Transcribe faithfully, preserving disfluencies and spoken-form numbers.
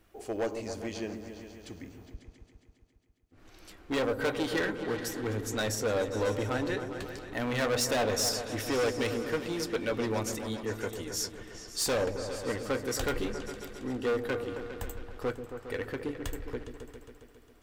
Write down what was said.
for what his vision to be. We have our cookie here with, with its nice uh, glow behind it, and we have our status. You feel like making cookies, but nobody wants to eat your cookies. So, we're going to click this cookie, we can get a cookie. Click, get a cookie, click.